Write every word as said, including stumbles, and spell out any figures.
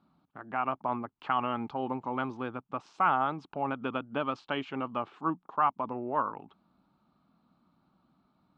I got up on the counter and told Uncle Emsley that the signs pointed to the devastation of the fruit crop of the world.